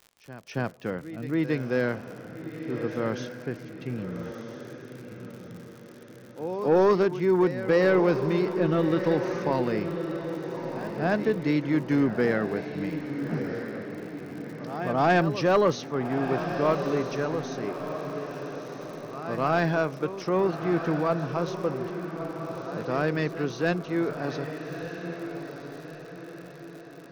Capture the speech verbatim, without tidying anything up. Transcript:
chapter, and reading there to the verse fifteen. Oh, that you would bear with me in a little folly, and indeed you do bear with me. But I am jealous for you with godly jealousy. But I have betrothed you to one husband, that I may present you as a